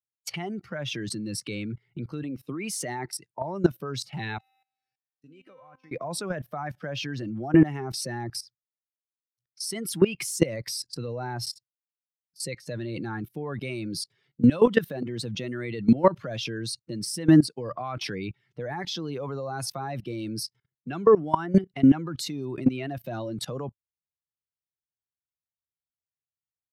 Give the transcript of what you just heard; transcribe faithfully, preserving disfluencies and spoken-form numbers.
ten pressures in this game, including three sacks, all in the first half. Denico Autry also had five pressures and one and a half sacks. Since week six, so the last six, seven, eight, nine, four games, no defenders have generated more pressures than Simmons or Autry. They're actually, over the last five games, number one and number two in the N F L in total